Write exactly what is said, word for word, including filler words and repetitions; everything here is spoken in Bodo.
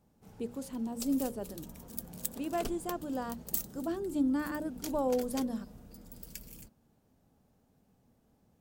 बेखौ सानना जिंगा जादों। बेबादि जाबोला गोबां जेंना आरो गोबाव जानो हागौ।